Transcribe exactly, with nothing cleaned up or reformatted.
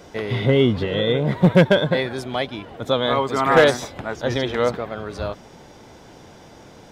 Hey, hey Jay. Hey, this is Mikey. What's up, man? Oh, what's going on? Chris. Nice to meet you, bro. Rizzo.